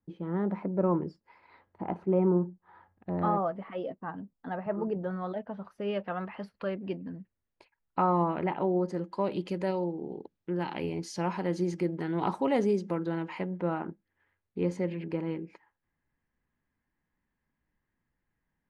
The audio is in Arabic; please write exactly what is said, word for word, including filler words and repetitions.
يعني انا بحب رامز في افلامه. اه. اه دي حقيقة فعلا، انا بحبه جدا والله، كشخصية كمان بحسه طيب جدا. آه، لا وتلقائي كده و... لا يعني الصراحة لذيذ جدا، واخوه لذيذ برضو، انا بحب ياسر جلال.